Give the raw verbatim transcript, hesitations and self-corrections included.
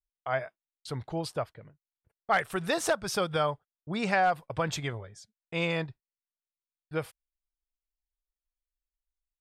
I some cool stuff coming. All right, for this episode, though, we have a bunch of giveaways. And the